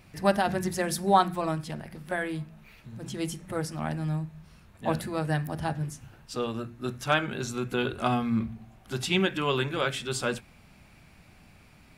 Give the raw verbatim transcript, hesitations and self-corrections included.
What happens if there's one volunteer, like a very motivated person, or I don't know, yeah. or two of them? What happens? So the the time is that the um, the team at Duolingo actually decides